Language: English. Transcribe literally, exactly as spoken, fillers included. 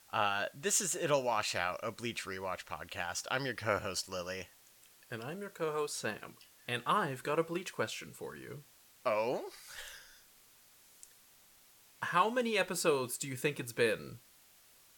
Uh, this is It'll Wash Out, a Bleach Rewatch podcast. I'm your co-host, Lily. And I'm your co-host, Sam. And I've got a Bleach question for you. Oh? How many episodes do you think it's been